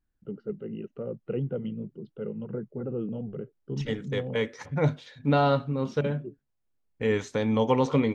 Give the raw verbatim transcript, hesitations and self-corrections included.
Tuxtepec y está a treinta minutos, pero no recuerdo el nombre. ¿Tú no- no- Chiltepec. No, no sé. Este, no conozco ningún